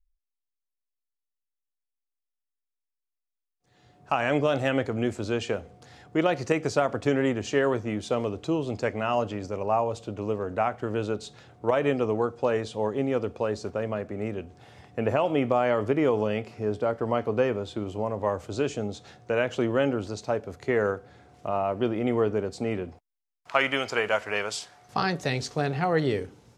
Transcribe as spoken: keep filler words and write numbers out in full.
Hi, I'm Glenn Hammock of New Physician. We'd like to take this opportunity to share with you some of the tools and technologies that allow us to deliver doctor visits right into the workplace or any other place that they might be needed. And to help me by our video link is Doctor Michael Davis, who is one of our physicians that actually renders this type of care uh, really anywhere that it's needed. How are you doing today, Doctor Davis? Fine, thanks, Glenn. How are you?